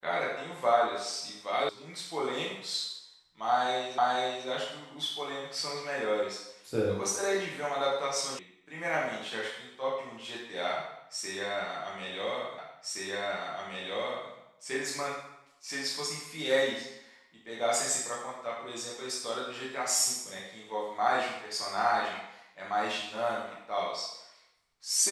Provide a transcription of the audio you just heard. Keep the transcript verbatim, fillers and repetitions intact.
Cara, tenho vários, e vários, muitos polêmicos, mas, mas acho que os polêmicos são os melhores. Certo. Eu gostaria de ver uma adaptação de, primeiramente, acho que o top um de G T A seria a melhor, seria a melhor, se eles, man, se eles fossem fiéis e pegassem assim para contar, por exemplo, a história do G T A cinco, né, que envolve mais de um personagem, é mais dinâmico e tal.